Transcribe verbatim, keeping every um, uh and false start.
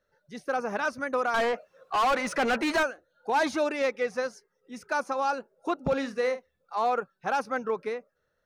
जिस तरह से हैरासमेंट हो रहा है और इसका नतीजा ख्वाहिश हो रही है केसेस, इसका सवाल खुद पुलिस दे और हैरासमेंट रोके।